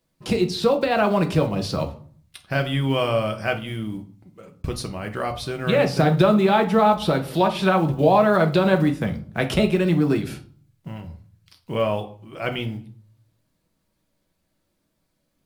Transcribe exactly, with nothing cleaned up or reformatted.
It's so bad I want to kill myself. Have you uh, have you put some eye drops in? Or yes, anything? I've done the eye drops. I've flushed it out with water. I've done everything. I can't get any relief. Mm. Well, I mean,